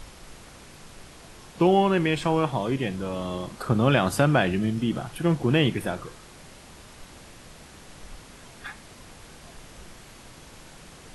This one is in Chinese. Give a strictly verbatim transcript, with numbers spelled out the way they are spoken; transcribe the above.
东欧那边稍微好一点的，可能两三百人民币吧，就跟国内一个价格。